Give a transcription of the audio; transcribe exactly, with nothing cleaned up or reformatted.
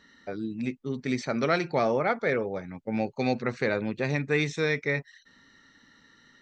li- utilizando la licuadora, pero bueno, como, como prefieras. Mucha gente dice de que